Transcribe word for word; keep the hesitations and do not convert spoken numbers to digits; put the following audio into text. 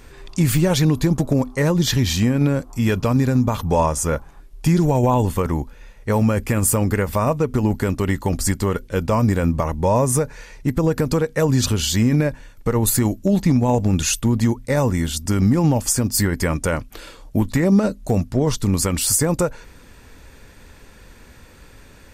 E Viagem no Tempo com Elis Regina e Adoniran Barbosa. Tiro ao Álvaro é uma canção gravada pelo cantor e compositor Adoniran Barbosa e pela cantora Elis Regina para o seu último álbum de estúdio Elis, de mil novecentos e oitenta. O tema, composto nos anos sessenta,